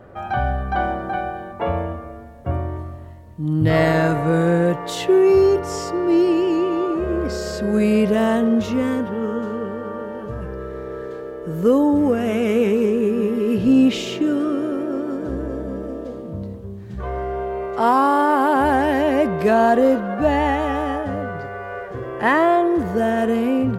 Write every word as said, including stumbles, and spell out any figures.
Never treats me sweet and gentle the way he should. I got it bad, and that ain't